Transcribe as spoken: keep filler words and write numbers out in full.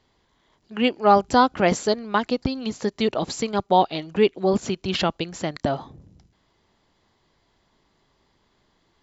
Gibraltar Crescent Marketing Institute of Singapore and Great World City Shopping Centre